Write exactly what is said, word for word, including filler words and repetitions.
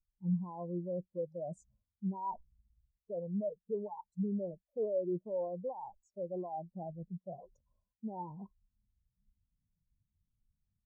on how we work with this. Not going to make you watch me make four eighty-four blocks for the log cabin felt. Now,